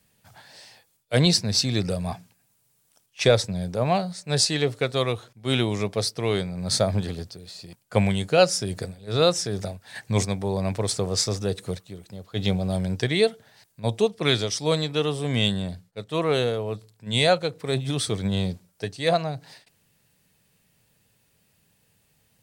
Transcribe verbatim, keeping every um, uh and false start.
Они сносили дома. Частные дома сносили, в которых были уже построены, на самом деле, то есть коммуникации, канализации. Там нужно было нам просто воссоздать в квартирах необходимый нам интерьер. Но тут произошло недоразумение, которое вот ни я как продюсер, ни Татьяна